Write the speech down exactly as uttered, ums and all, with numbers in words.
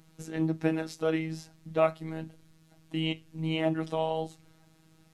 Independent studies document the Neanderthals